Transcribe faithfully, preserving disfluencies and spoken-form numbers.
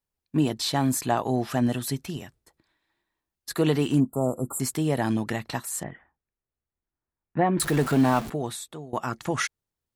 medkänsla och generositet skulle det inte existera några klasser. Vem skulle kunna påstå att forskning